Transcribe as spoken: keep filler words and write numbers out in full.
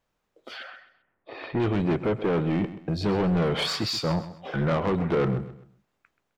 six rue des Pas Perdus, zéro neuf, six cents La Roque-d'Olme